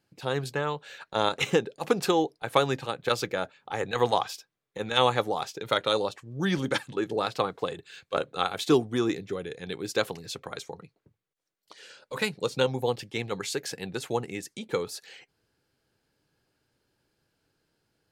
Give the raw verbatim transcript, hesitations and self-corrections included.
times now. Uh, and up until I finally taught Jessica, I had never lost. And now I have lost. In fact, I lost really badly the last time I played, but uh, I've still really enjoyed it, and it was definitely a surprise for me. Okay, let's now move on to game number six, and this one is Ecos.